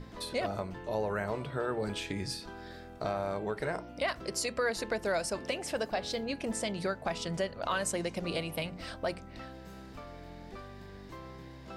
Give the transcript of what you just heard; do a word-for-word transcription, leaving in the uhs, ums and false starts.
yeah. um, all around her when she's uh, working out. Yeah, it's super, super thorough. So thanks for the question. You can send your questions, and honestly, they can be anything. Like,